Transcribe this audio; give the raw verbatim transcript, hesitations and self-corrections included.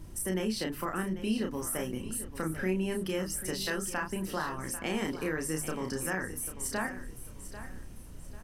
Destination for unbeatable savings, from premium gifts to show-stopping flowers and irresistible desserts. Start